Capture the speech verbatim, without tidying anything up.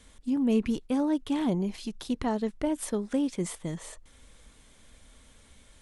You may be ill again if you keep out of bed so late as this.